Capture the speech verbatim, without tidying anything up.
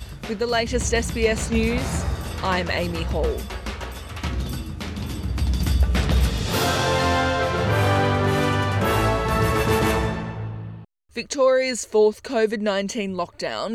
With the latest S B S News, I'm Amy Hall. Victoria's fourth COVID nineteen lockdown